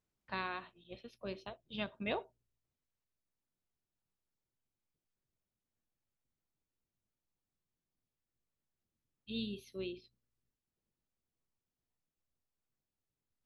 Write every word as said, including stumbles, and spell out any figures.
carne, essas coisas, sabe? Já comeu? Isso, isso.